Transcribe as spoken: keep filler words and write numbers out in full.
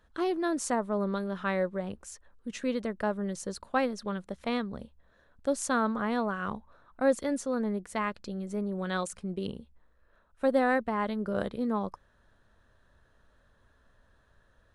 I have known several among the higher ranks who treated their governesses quite as one of the family, though some, I allow, are as insolent and exacting as anyone else can be, for there are bad and good in all